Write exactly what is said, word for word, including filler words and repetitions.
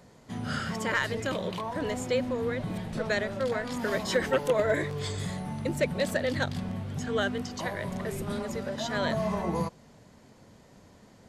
To have been told, from this day forward, for better, for worse, for richer, for poorer, in sickness and in health, to love and to cherish as long as we both shall live.